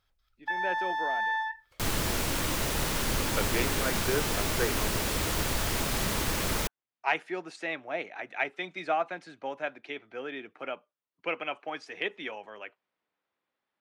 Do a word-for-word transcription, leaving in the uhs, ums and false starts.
You think that's over or under? A game like this, I say under. I feel the same way. I I think these offenses both have the capability to put up put up enough points to hit the over. Like